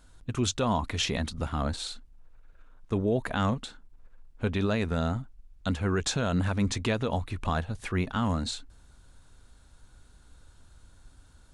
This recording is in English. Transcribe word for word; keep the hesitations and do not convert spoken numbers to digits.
It was dark as she entered the house. The walk out, her delay there, and her return having together occupied her three hours.